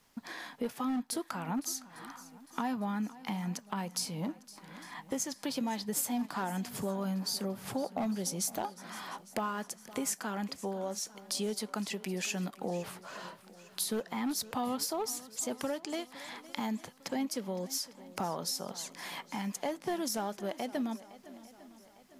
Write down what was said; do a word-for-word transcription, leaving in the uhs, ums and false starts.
we found two currents, I one and I two. This is pretty much the same current flowing through four ohm resistor, but this current was due to contribution of two amps power source separately and twenty volts power source. And as the result, we add them up